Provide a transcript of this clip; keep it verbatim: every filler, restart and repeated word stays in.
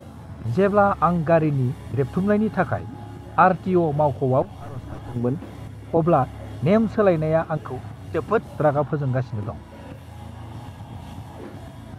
जेब्ला आं गारिनि रेबथुमनायनि थाखाय आर टि अ मावख'आव आर'ज गाबदोंमोन अब्ला नेम सोलायनाया आंखौ जोबोद रागा फोजोंगासिनो दं।